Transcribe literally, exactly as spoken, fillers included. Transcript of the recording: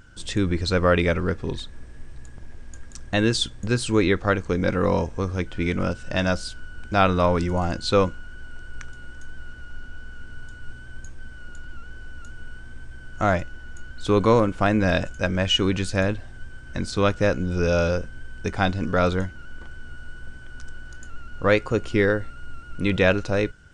two because I've already got a ripples. And this this is what your particle emitter will look like to begin with, and that's not at all what you want. So alright, so we'll go and find that, that mesh that we just had and select that in the, the content browser. Right click here, new data type,